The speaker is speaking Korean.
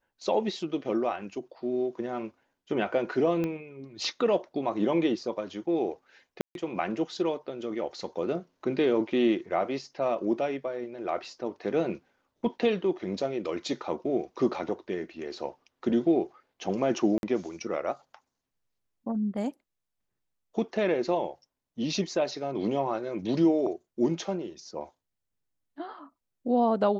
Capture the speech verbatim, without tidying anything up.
서비스도 별로 안 좋고 그냥 좀 약간 그런 시끄럽고 막 이런 게 있어가지고 되게 좀 만족스러웠던 적이 없었거든. 근데 여기 라비스타 오다이바에 있는 라비스타 호텔은 호텔도 굉장히 널찍하고 그 가격대에 비해서 그리고 정말 좋은 게 뭔 줄 알아? 뭔데? 호텔에서 이십사 시간 운영하는 무료 온천이 있어. 와, 나